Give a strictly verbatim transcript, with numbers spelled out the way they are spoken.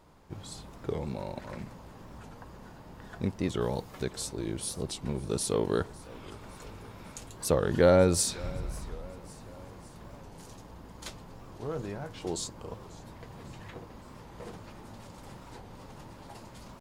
Come on. I think these are all thick sleeves. Let's move this over. Sorry, guys. Where are the actual...